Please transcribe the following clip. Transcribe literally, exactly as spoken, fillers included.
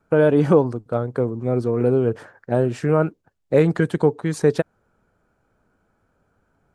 Bu kadar iyi oldu kanka. Bunlar zorladı beni. Yani şu an en kötü kokuyu seçen